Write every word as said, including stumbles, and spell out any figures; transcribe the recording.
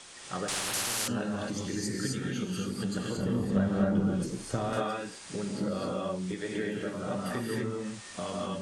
Aber er hat noch diesen gewissen Kündigungsschutz und bringt dann trotzdem noch zwei Monate bezahlt und ähm, eventuell eine Abfindung. Ähm,